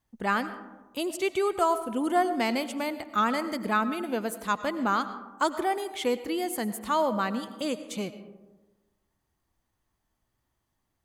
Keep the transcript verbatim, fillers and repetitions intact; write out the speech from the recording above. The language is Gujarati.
ઉપરાંત institute of rural management Anand ગ્રામીણ વ્યવસ્થાપનમાં અગ્રણી ક્ષેત્રીય સંસ્થાઓમાંની એક છે.